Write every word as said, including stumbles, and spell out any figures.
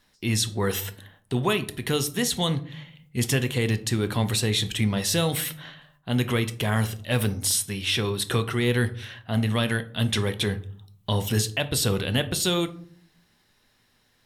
is worth the wait, because this one is dedicated to a conversation between myself and the great Gareth Evans, the show's co-creator and the writer and director of this episode. An episode